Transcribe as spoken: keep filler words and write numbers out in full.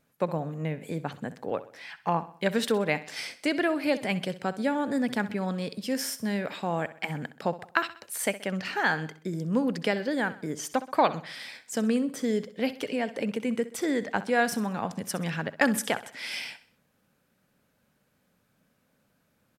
på gång nu i Vattnet går. Ja, jag förstår det. Det beror helt enkelt på att jag, Nina Campioni, just nu har en pop-up second hand i Modgallerian i Stockholm. Så min tid räcker helt enkelt inte tid att göra så många avsnitt som jag hade önskat.